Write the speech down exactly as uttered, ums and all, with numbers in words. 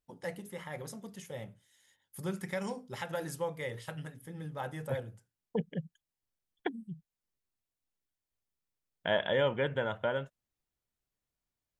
قلت اكيد في حاجه بس ما كنتش فاهم. فضلت كارهه لحد بقى الاسبوع الجاي، لحد ما الفيلم اللي بعديه اتعرض. آه، ايوه بجد انا فعلا